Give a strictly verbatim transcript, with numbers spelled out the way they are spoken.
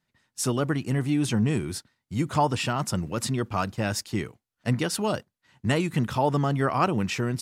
Celebrity interviews or news, you call the shots on what's in your podcast queue. And guess what? Now you can call them on your auto insurance